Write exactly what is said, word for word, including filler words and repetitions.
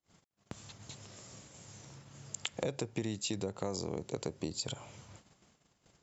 это перейти доказывает это питер